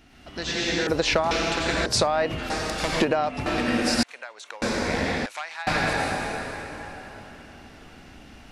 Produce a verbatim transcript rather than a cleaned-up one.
She went to the shop, took it outside, hooked it up, and the second I was going. If I had